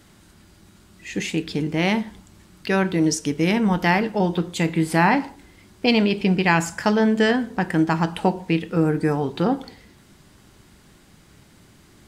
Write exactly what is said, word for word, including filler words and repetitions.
Şu şekilde gördüğünüz gibi model oldukça güzel. Benim ipim biraz kalındı. Bakın daha tok bir örgü oldu.